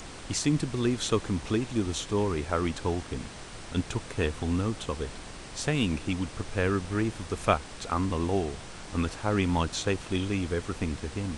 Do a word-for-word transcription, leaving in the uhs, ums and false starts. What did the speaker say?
He seemed to believe so completely the story Harry told him, and took careful notes of it, saying he would prepare a brief of the facts and the law, and that Harry might safely leave everything to him.